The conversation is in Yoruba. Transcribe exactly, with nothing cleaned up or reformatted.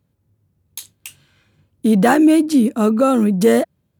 Ìdá méjì ọgọ́rùn-ún jẹ́